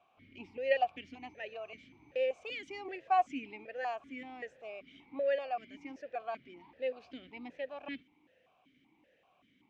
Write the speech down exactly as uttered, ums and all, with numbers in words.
influir a las personas mayores. Eh, sí, ha sido muy fácil, en verdad, ha sido este, muy buena la votación, súper rápida. Me gustó, demasiado rápido.